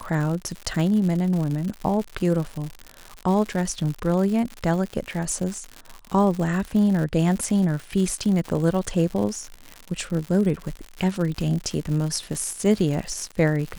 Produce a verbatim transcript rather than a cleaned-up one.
crowds of tiny men and women, all beautiful, all dressed in brilliant, delicate dresses, all laughing or dancing or feasting at the little tables, which were loaded with every dainty the most fastidious fairy could